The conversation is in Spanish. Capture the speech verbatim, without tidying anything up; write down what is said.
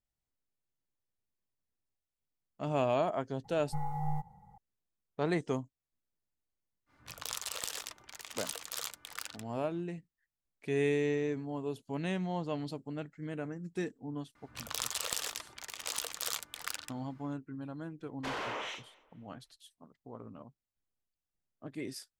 Ajá, acá estás. ¿Estás listo? Bueno, vamos a darle. ¿Qué modos ponemos? Vamos a poner primeramente unos poquitos. Vamos a poner primeramente unos poquitos, como estos. A ver, jugar de nuevo. Aquí es.